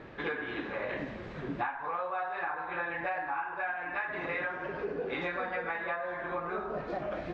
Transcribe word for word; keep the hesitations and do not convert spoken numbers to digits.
சொல்லியிருக்கிறேன். நான் புறவு பார்த்து அதுக்கிடம் நான் தான் சேரம் இன்னும் கொஞ்சம் மரியாதை விட்டு கொண்டு